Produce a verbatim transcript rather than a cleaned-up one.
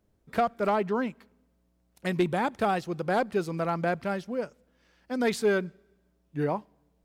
cup that I drink and be baptized with the baptism that I'm baptized with? And they said, yeah.